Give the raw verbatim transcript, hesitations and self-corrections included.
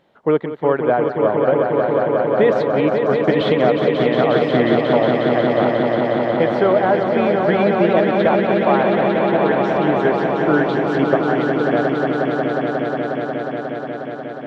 We're looking forward to that as well. But this week, we're finishing up again our series called Empire. And so as we read the end of chapter five, we're going to see this urgency behind this message.